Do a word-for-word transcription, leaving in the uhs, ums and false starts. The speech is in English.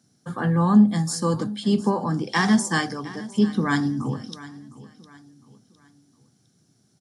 alone and saw the people on the other side of the pit running away.